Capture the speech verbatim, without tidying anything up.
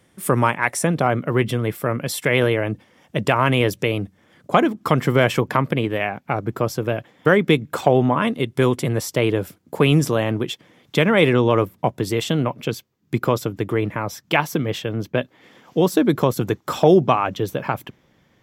from my accent, I'm originally from Australia, and Adani has been quite a controversial company there uh, because of a very big coal mine it built in the state of Queensland, which generated a lot of opposition, not just because of the greenhouse gas emissions, but also because of the coal barges that have to